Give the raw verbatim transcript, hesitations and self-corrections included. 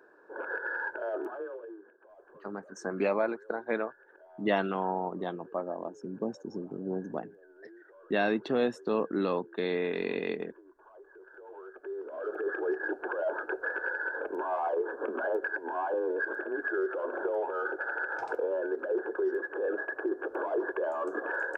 Muchos meses se enviaba al extranjero, ya no, ya no pagabas impuestos. Entonces, bueno, ya dicho esto, lo que